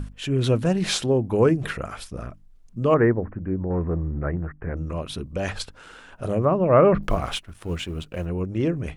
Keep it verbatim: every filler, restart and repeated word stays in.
So it was a very slow-going craft, that, not able to do more than nine or ten knots at best, and another hour passed before she was anywhere near me.